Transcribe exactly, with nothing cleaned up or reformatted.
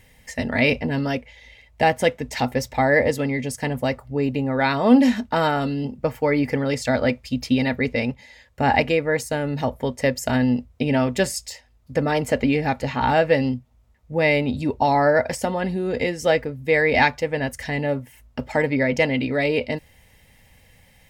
right? And I'm like, that's like the toughest part is when you're just kind of like waiting around um, before you can really start like P T and everything. But I gave her some helpful tips on, you know, just the mindset that you have to have. And when you are someone who is like very active and that's kind of a part of your identity, right? And